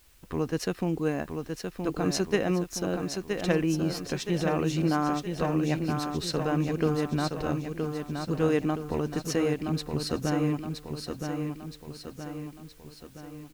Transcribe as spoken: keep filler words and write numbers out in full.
Politice funguje, politice funguje, to, kam se ty emoce, kam se ty přelíjí, strašně záleží na tom, jakým způsobem budou jednat, budou jednat, budou jednat politici, jakým způsobem, jakým způsobem, jakým způsobem.